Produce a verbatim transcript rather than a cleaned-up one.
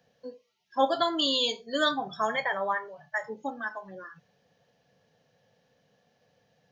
เขาก็ต้องมีเรื่องของเขาในแต่ละวันหมดแต่ทุกคนมาตรงเวลา